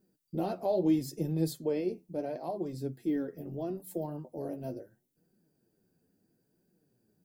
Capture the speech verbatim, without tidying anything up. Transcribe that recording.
Not always in this way, but I always appear in one form or another.